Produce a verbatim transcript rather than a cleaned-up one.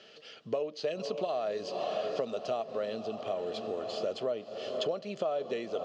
boats, and supplies from the top brands in power sports. That's right, twenty-five days of